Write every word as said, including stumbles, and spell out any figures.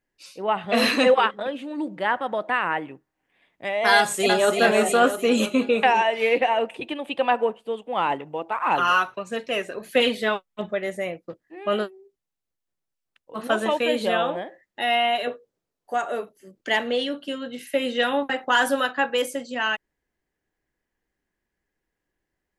Eu arranjo, eu arranjo um lugar para botar alho. É, ah, sim, assim, eu também sou assim. O que, que não fica mais gostoso com alho? Bota alho. Ah, com certeza. O feijão, por exemplo. Hum. Quando eu vou fazer feijão, feijão né? é, eu, eu, para meio quilo de feijão vai quase uma cabeça de alho.